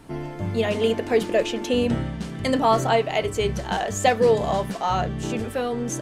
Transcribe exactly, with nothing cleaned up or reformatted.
you know, lead the post-production team. In the past, I've edited uh, several of our student films,